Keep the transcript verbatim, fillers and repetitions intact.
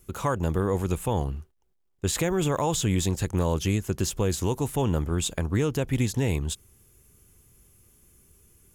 the card number over the phone. The scammers are also using technology that displays local phone numbers and real deputies' names